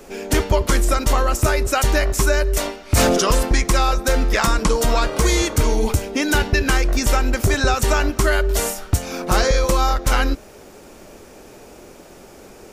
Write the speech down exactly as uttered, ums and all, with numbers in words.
Hypocrites and parasites are tech set. Just because them can't do what we do. In at the Nikes and the fillers and crepes, I walk and